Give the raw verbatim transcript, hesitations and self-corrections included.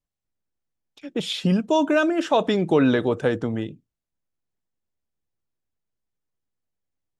এ শিল্পগ্রামে shopping করলে কোথায় তুমি?